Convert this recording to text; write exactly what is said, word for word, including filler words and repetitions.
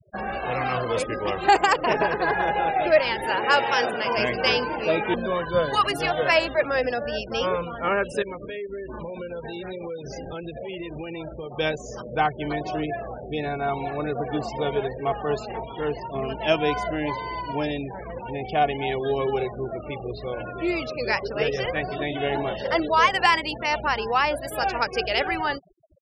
I don't know who those people are. Good answer. Have fun tonight, Jason. Thank you. Thank you. Doing good. What was your favourite moment of the evening? Um, I would have to say my favourite moment of the evening was Undefeated winning for Best Documentary. Being that I'm one of the producers of it, it's my first first um, ever experience winning an Academy Award with a group of people. So huge congratulations. Yeah, yeah, thank you. Thank you very much. And why the Vanity Fair party? Why is this such a hot ticket? Everyone